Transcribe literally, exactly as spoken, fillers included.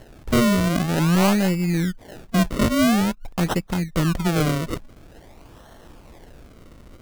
and moralizing me and putting me up as if I'd been to the races.